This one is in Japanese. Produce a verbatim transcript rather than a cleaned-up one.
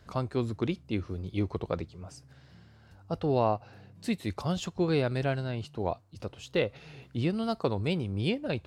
環境づくりっていうふうに言うことができます。あとはついつい間食がやめられない人がいたとして、家の中の目に見えない